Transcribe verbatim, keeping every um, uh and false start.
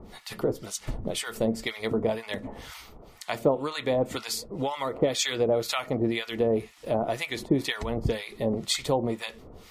to Christmas. I'm not sure if Thanksgiving ever got in there. I felt really bad for this Walmart cashier that I was talking to the other day. Uh, I think it was Tuesday or Wednesday, and she told me that